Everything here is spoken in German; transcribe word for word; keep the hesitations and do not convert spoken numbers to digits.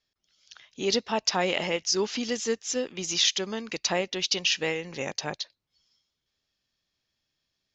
Jede Partei erhält so viele Sitze, wie sie Stimmen geteilt durch den Schwellenwert hat.